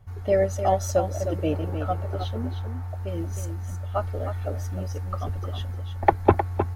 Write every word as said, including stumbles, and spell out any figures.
There is also a debating competition, quiz, and popular house music competition.